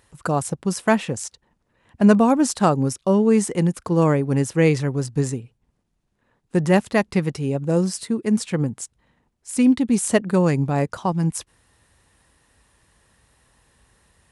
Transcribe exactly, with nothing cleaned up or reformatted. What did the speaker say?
of gossip was freshest, and the barber's tongue was always in its glory when his razor was busy. The deft activity of those two instruments seemed to be set going by a common spirit.